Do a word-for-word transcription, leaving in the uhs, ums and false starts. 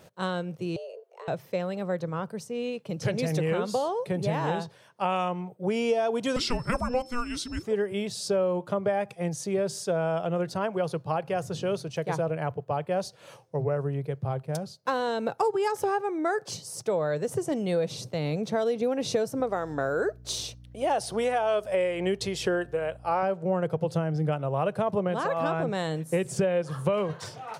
Um, the uh, failing of our democracy continues, continues to crumble. Continues. Yeah. Um, we uh, we do the show every month here at U C B Theater East, so come back and see us uh, another time. We also podcast the show, so check yeah. us out on Apple Podcasts or wherever you get podcasts. Um, oh, we also have a merch store. This is a newish thing. Charlie, do you want to show some of our merch? Yes, we have a new T-shirt that I've worn a couple times and gotten a lot of compliments on. A lot of compliments. On. It says, vote